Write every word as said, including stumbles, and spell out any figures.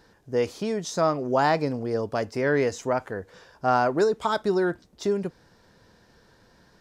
The huge song Wagon Wheel by Darius Rucker. Uh, really popular tune to